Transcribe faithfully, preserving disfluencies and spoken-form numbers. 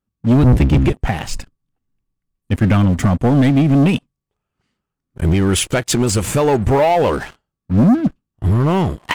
you wouldn't think you'd get passed if you're Donald Trump, or maybe even me. Maybe he respects him as a fellow brawler. Mm-hmm. I don't know.